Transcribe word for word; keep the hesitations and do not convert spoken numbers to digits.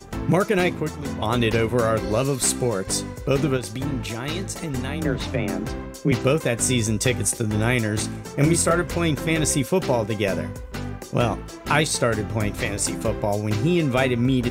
Mark and I quickly bonded over our love of sports, both of us being Giants and Niners fans. We both had season tickets to the Niners, and we started playing fantasy football together. Well, I started playing fantasy football when he invited me to